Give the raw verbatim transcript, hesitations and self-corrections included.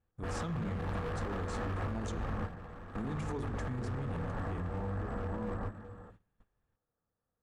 With some meanings, it's always some hazard. The intervals between his meanings became longer and longer.